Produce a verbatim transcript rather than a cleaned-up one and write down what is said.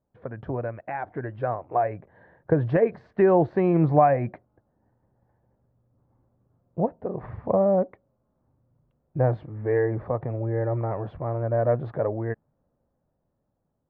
for the two of them after the jump. Like, because Jake still seems like, what the fuck? That's very fucking weird. I'm not responding to that. I just got a weird